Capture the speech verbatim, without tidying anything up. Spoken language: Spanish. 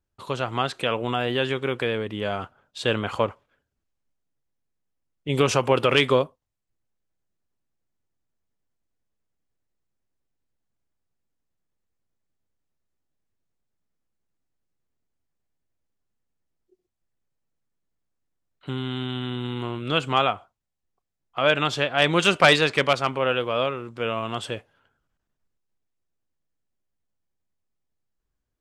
cosas más que alguna de ellas yo creo que debería ser mejor. Incluso Puerto Rico. Mm, no es mala. A ver, no sé. Hay muchos países que pasan por el Ecuador, pero no sé.